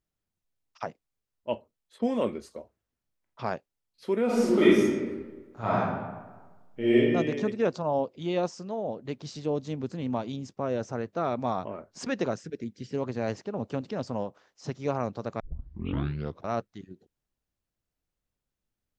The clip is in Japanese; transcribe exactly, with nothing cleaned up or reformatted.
はい。あ、そうなんですか。はい。それはすごいですね。はい。なんで、基本的にはえその家康の歴史上人物にまあインスパイアされた、まあ、はい。すべてがすべて一致してるわけじゃないですけども、基本的にはその関ヶ原の戦いかなっていう